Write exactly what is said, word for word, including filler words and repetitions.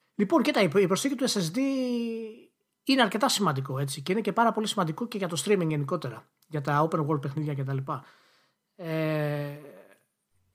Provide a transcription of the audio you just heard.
Λοιπόν, κοίτα, η προσθήκη του ες ες ντι είναι αρκετά σημαντικό, έτσι, και είναι και πάρα πολύ σημαντικό και για το streaming γενικότερα, για τα open world παιχνίδια κτλ. Ε,